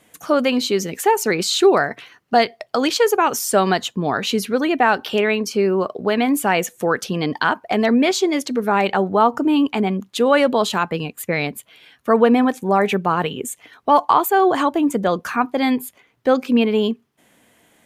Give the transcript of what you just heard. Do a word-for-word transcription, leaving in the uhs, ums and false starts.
clothing, shoes, and accessories, sure. But Alicia is about so much more. She's really about catering to women size fourteen and up, and their mission is to provide a welcoming and enjoyable shopping experience for women with larger bodies, while also helping to build confidence, build community,